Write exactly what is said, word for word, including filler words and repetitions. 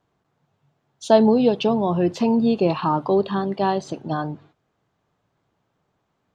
細妹約左我去青衣嘅下高灘街食晏